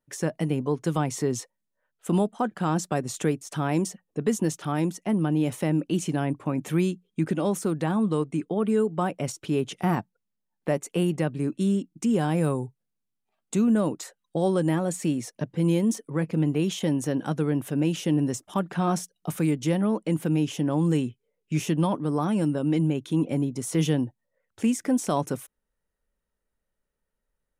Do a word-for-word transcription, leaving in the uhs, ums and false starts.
Alexa-enabled devices. For more podcasts by The Straits Times, The Business Times, and Money F M eighty-nine point three, you can also download the Audio by S P H app. That's A W E D I O. Do note, all analyses, opinions, recommendations, and other information in this podcast are for your general information only. You should not rely on them in making any decision. Please consult a